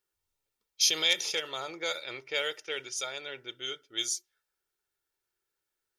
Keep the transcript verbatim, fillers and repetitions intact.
She made her manga and character designer debut with